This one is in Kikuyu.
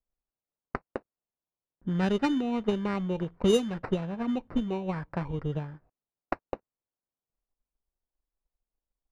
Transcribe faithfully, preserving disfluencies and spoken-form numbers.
Maruga mothe ma Mũgĩkũyũ matiagaga mũkimo wa kahũrũra.